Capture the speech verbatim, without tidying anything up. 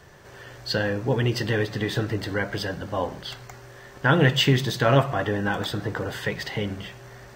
So what we need to do is to do something to represent the bolts. Now I'm going to choose to start off by doing that with something called a fixed hinge.